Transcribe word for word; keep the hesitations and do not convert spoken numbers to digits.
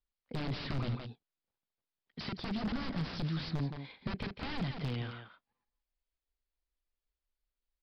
Elle sourit. Ce qui vibrait ainsi doucement n'était pas la terre.